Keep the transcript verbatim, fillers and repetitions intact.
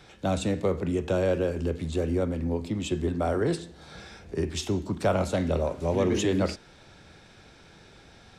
L'ancien propriétaire de la pizzeria à Maniwaki, M. Bill Maris, et puis c'était au coût de quarante-cinq dollars. Il va y avoir aussi un